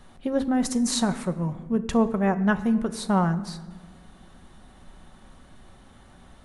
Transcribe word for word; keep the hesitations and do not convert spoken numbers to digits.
He was most insufferable, would talk about nothing but science.